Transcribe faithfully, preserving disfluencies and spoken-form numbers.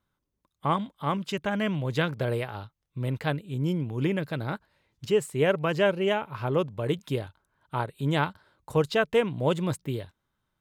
ᱟᱢ ᱟᱢ ᱪᱮᱛᱟᱱᱮᱢ ᱢᱚᱡᱟᱠ ᱫᱟᱲᱮᱭᱟᱜᱼᱟ, ᱢᱮᱱᱠᱷᱟᱱ ᱤᱧᱤᱧ ᱢᱩᱞᱤᱱ ᱟᱠᱟᱱᱟ ᱡᱮ ᱥᱮᱭᱟᱨ ᱵᱟᱡᱟᱨ ᱨᱮᱭᱟᱜ ᱦᱟᱞᱚᱛ ᱵᱟᱹᱲᱤᱡ ᱜᱮᱭᱟ ᱟᱨ ᱤᱧᱟᱹᱜ ᱠᱷᱚᱨᱪᱟᱛᱮᱢ ᱢᱚᱡᱽᱼᱢᱚᱥᱛᱤᱭᱟ ᱾